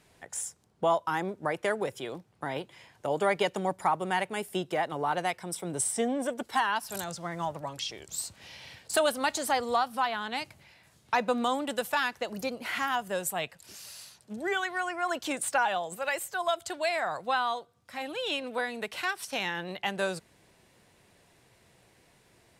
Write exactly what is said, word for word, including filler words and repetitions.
Well, I'm right there with you, right? The older I get, the more problematic my feet get, and a lot of that comes from the sins of the past when I was wearing all the wrong shoes. So as much as I love Vionic, I bemoaned the fact that we didn't have those, like, really, really, really cute styles that I still love to wear. Well, Kylene wearing the caftan and those